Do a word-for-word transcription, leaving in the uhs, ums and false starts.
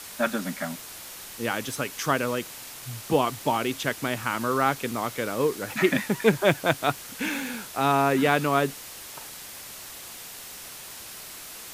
That doesn't count. Yeah, I just like try to like body check my hammer rack and knock it out, right? uh, yeah, no, I.